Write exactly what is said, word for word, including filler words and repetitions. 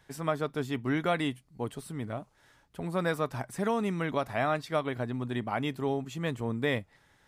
말씀하셨듯이 물갈이 뭐 좋습니다. 총선에서 다, 새로운 인물과 다양한 시각을 가진 분들이 많이 들어오시면 좋은데